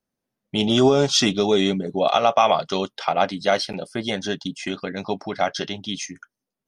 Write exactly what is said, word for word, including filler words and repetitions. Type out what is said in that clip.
米尼温是一个位于美国阿拉巴马州塔拉迪加县的非建制地区和人口普查指定地区。